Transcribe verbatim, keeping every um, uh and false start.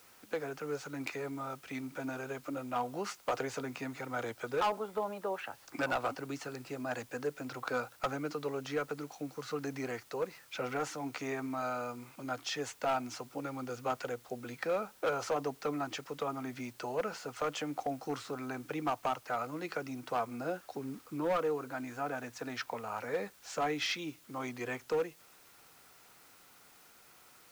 pe care trebuie să le încheiem prin P N R R până în august. Va trebui să le încheiem chiar mai repede. august două mii douăzeci și șase. Da, da, va trebui să le încheiem mai repede pentru că avem metodologia pentru concursul de directori și aș vrea să o încheiem în acest an, să o punem în dezbatere publică, să o adoptăm la începutul anului viitor, să facem concursurile în prima parte a anului, ca din toamnă, cu noua reorganizare a rețelei școlare, să ai și noi directori,